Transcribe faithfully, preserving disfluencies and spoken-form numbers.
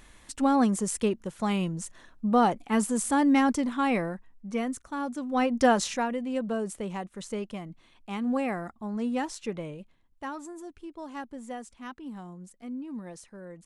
dwellings escaped the flames, but as the sun mounted higher, dense clouds of white dust shrouded the abodes they had forsaken, and where, only yesterday, thousands of people had possessed happy homes and numerous herds.